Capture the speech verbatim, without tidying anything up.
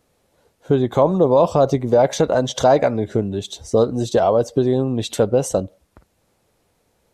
Für die kommende Woche hat die Gewerkschaft einen Streik angekündigt, sollten sich die Arbeitsbedingungen nicht verbessern.